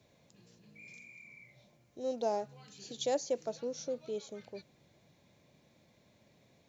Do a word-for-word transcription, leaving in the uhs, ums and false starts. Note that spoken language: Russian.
ну да сейчас я послушаю песенку